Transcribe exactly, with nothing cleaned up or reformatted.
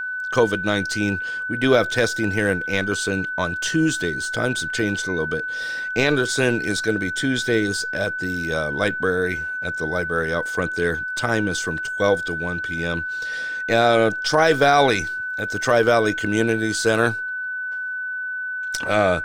COVID nineteen. We do have testing here in Anderson on Tuesdays. Times have changed a little bit. Anderson is going to be Tuesdays at the uh, library, at the library out front there. Time is from twelve to one p.m. Uh, Tri-Valley, at the Tri-Valley Community Center. Uh,